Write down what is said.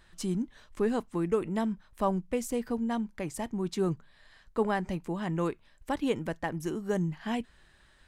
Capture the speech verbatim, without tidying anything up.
chín. Phối hợp với đội năm phòng P C không năm Cảnh sát môi trường. Công an thành phố Hà Nội phát hiện và tạm giữ gần hai